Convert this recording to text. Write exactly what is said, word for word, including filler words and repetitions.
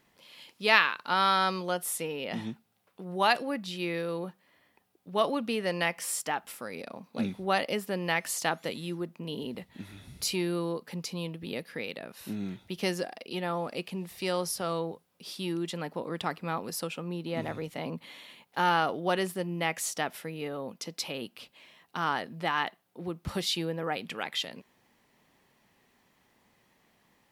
Yeah. Um, let's see. Mm-hmm. What would you, what would be the next step for you? Like, mm. what is the next step that you would need mm-hmm. to continue to be a creative? Mm. Because, you know, it can feel so huge, and like what we were talking about with social media and mm. everything. Uh, what is the next step for you to take uh, that would push you in the right direction?